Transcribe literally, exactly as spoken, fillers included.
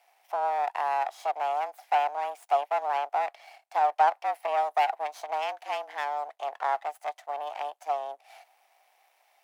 for uh, Shanann's family, Stephen Lambert, told Doctor Phil that when Shanann came home in August of twenty eighteen,